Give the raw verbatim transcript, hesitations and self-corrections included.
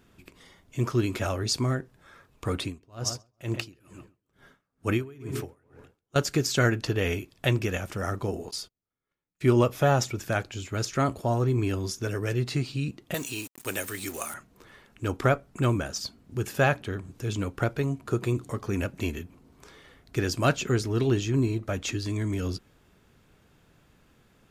including Calorie Smart, Protein Plus, and Keto. What are you waiting for? Let's get started today and get after our goals. Fuel up fast with Factor's restaurant quality meals that are ready to heat and eat whenever you are. No prep, no mess. With Factor, there's no prepping, cooking, or cleanup needed. Get as much or as little as you need by choosing your meals